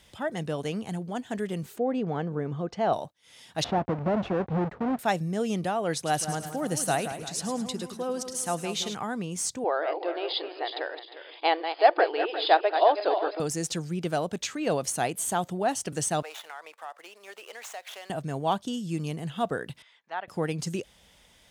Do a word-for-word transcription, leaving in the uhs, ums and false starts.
apartment building and a one hundred forty-one room hotel. A Shop Adventure paid twenty-five million dollars last month for the site, which is home to the closed Salvation Army store and donation center. And separately, Shopek also proposes to redevelop a trio of sites southwest of the Salvation Army property near the intersection of Milwaukee, Union, and Hubbard. That according to the